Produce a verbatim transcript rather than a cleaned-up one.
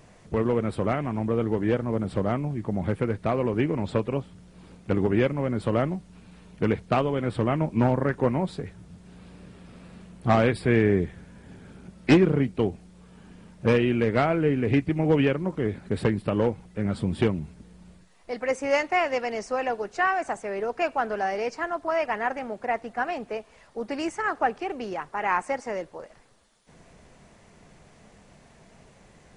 Pueblo venezolano, a nombre del gobierno venezolano, y como jefe de Estado lo digo, nosotros, del gobierno venezolano, el Estado venezolano no reconoce a ese írrito e ilegal e ilegítimo gobierno que, que se instaló en Asunción. El presidente de Venezuela, Hugo Chávez, aseveró que cuando la derecha no puede ganar democráticamente, utiliza cualquier vía para hacerse del poder.